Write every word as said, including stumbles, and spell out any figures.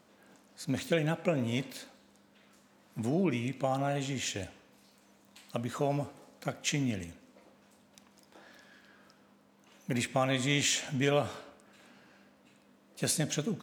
jsme chtěli naplnit vůli Pána Ježíše, abychom tak činili. Když Pán Ježíš byl těsně před